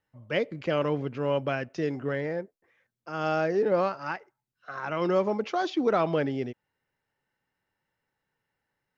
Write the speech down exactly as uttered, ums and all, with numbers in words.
bank account overdrawn by ten grand. Uh, you know, I I don't know if I'm gonna trust you with our money anymore.